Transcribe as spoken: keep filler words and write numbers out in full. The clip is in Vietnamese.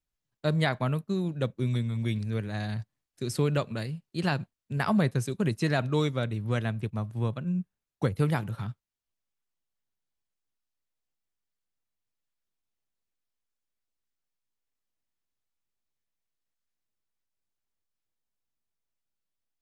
Âm nhạc mà nó cứ đập ừ người người mình rồi là sự sôi động đấy. Ý là não mày thật sự có thể chia làm đôi và để vừa làm việc mà vừa vẫn quẩy theo nhạc được hả?